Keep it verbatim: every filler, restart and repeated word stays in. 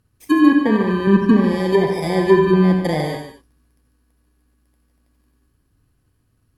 simultaneamente na área rasa de Natal.